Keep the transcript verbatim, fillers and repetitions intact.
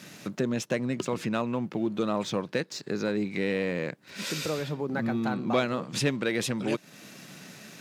temes tècnics al final no hem pogut donar el sorteig, és a dir que... Sempre hagués pogut anar cantant. Mm, bueno, sempre haguéssim pogut...